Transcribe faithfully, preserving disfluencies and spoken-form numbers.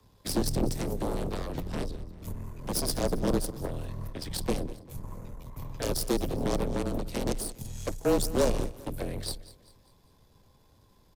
existing ten billion dollars deposit. This is how the water supply is expanding. As stated in modern water mechanics, of course they, the banks,